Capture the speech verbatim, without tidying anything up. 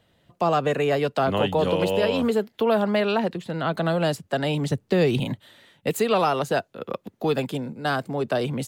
palaveria, jotain no kokoontumista. Joo. Ja ihmiset, tuleehan meillä lähetyksen aikana yleensä tänne ihmiset töihin. Että sillä lailla sä kuitenkin näet muita ihmis,